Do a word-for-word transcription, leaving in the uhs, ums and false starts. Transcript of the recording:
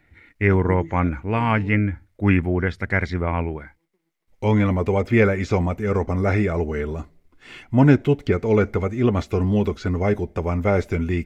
Euroopan laajin kuivuudesta kärsivä alue. Ongelmat ovat vielä isommat Euroopan lähialueilla. Monet tutkijat olettavat ilmastonmuutoksen vaikuttavan väestön liikkeelle.